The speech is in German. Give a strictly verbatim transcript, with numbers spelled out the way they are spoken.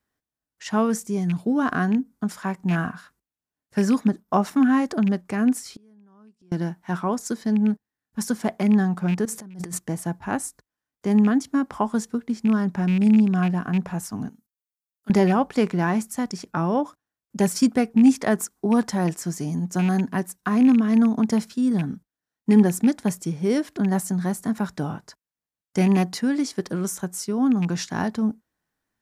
Schau es dir in Ruhe an und frag nach. Versuch mit Offenheit und mit ganz viel Neugierde herauszufinden, was du verändern könntest, damit es besser passt. Denn manchmal braucht es wirklich nur ein paar minimale Anpassungen. Und erlaub dir gleichzeitig auch, das Feedback nicht als Urteil zu sehen, sondern als eine Meinung unter vielen. Nimm das mit, was dir hilft, und lass den Rest einfach dort. Denn natürlich wird Illustration und Gestaltung